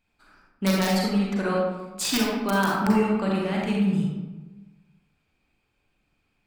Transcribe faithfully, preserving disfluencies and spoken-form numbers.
내가 종일토록 치욕과 모욕거리가 됨이니